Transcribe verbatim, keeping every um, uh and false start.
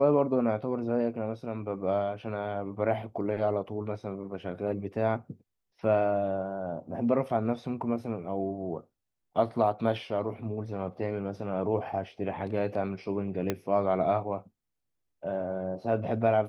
والله برضه انا اعتبر زيك. انا مثلا ببقى عشان انا ببقى رايح الكليه على طول، مثلا ببقى شغال بتاع، ف بحب ارفع عن نفسي. ممكن مثلا او اطلع اتمشى، اروح مول زي ما بتعمل، مثلا اروح اشتري حاجات، اعمل شوبنج، الف، اقعد على قهوه. أه ساعات بحب العب